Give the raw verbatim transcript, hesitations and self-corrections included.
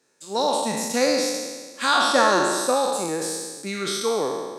lost its taste, how shall its saltiness be restored?